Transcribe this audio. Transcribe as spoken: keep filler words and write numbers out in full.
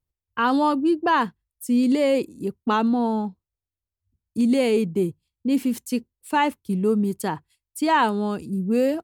Àwọn gbígbà ti ilé ìpamọ́ ilé-èdè ní fifty five kìlómítà tí àwọn ìwé